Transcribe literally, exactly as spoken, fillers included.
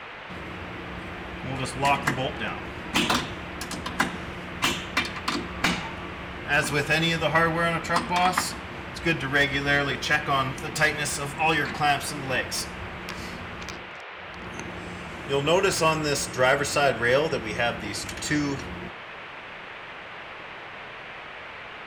We'll just lock the bolt down. As with any of the hardware on a truck boss, it's good to regularly check on the tightness of all your clamps and legs. You'll notice on this driver's side rail that we have these two